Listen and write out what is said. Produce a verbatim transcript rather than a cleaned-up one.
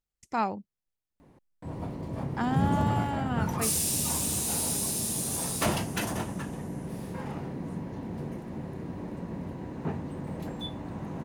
Qual? Ah, foi.